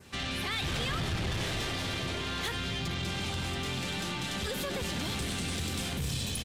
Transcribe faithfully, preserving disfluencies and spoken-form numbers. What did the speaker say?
嘘でしょ。